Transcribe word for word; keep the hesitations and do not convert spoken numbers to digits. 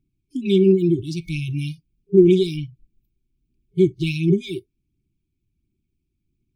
พวกนี้มันวันหยุดราชการนะรู้หรือยังหยุดยาวด้วย